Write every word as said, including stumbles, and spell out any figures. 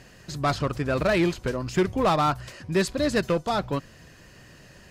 Va sortir dels raïls per on circulava després de topar contra